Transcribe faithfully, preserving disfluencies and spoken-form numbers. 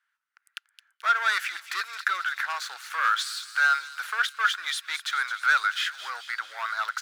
By the way, if you didn't go to the castle first, then the first person you speak to in the village will be the one Alex